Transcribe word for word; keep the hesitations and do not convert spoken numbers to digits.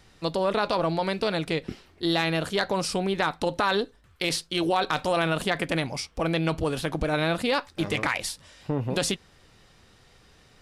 No todo el rato habrá un momento en el que la energía consumida total es igual a toda la energía que tenemos. Por ende no puedes recuperar energía y te caes. Entonces si